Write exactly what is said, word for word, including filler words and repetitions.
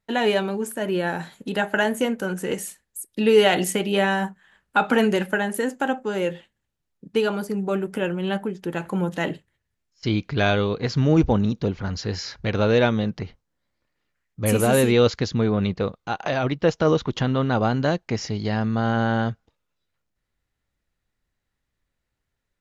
la vida me gustaría ir a Francia, entonces lo ideal sería aprender francés para poder, digamos, involucrarme en la cultura como tal. Sí, claro, es muy bonito el francés, verdaderamente. Sí, Verdad sí, de sí. Dios que es muy bonito. A- a- ahorita he estado escuchando una banda que se llama